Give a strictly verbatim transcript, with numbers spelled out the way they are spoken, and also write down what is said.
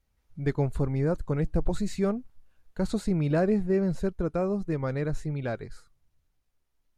De conformidad con esta posición, casos similares deben ser tratados de maneras similares.